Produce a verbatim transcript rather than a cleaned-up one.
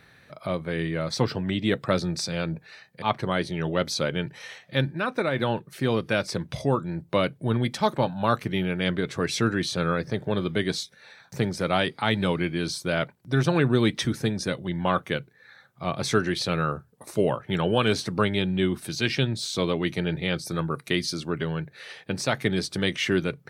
of a uh, social media presence and optimizing your website. And and not that I don't feel that that's important, but when we talk about marketing an ambulatory surgery center, I think one of the biggest things that I, I noted is that there's only really two things that we market uh, a surgery center for. You know, one is to bring in new physicians so that we can enhance the number of cases we're doing. And second is to make sure that